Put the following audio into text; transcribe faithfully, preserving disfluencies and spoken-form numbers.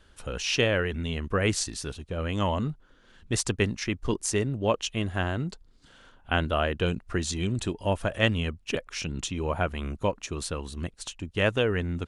her share in the embraces that are going on. Mister Bintrey puts in, watch in hand, and I don't presume to offer any objection to your having got yourselves mixed together in the